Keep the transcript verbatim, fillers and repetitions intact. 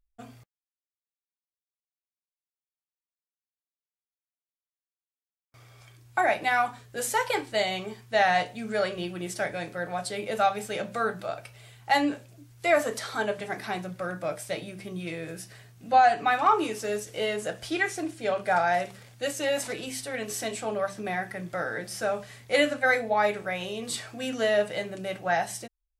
Alright, now the second thing that you really need when you start going bird watching is obviously a bird book. And there's a ton of different kinds of bird books that you can use. What my mom uses is a Peterson Field Guide. This is for eastern and central North American birds, so it is a very wide range. We live in the Midwest,